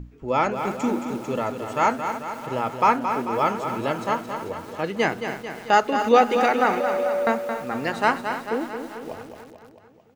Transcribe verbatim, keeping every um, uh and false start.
ribuan, tujuh, tujuh ratusan, delapan, puluhan, sembilan, satuan. Selanjutnya satu, dua, tiga, enam. enamnya satu.